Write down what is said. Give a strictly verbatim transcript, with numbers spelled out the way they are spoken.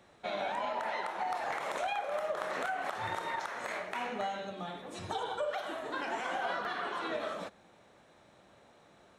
I love the microphone.